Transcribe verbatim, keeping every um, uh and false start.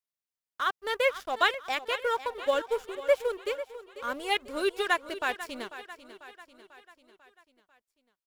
আপনাদের সবার এক এক রকম গল্প শুনতে শুনতে আমি আর ধৈর্য রাখতে পারছি না।